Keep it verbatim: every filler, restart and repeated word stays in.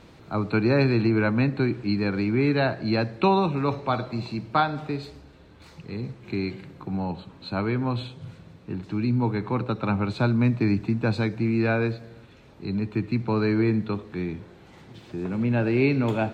autoridades de Libramento y de Rivera y a todos los participantes, eh, que como sabemos el turismo que corta transversalmente distintas actividades en este tipo de eventos que se denomina de énogas.